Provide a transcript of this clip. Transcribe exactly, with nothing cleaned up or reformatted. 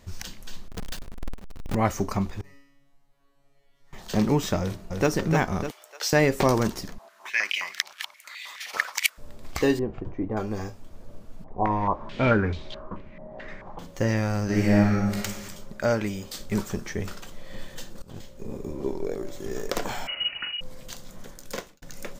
rifle company. And also, does it matter? Say if I went to play a game. Those infantry down there are early. They are the um, early infantry. Oh, where is it?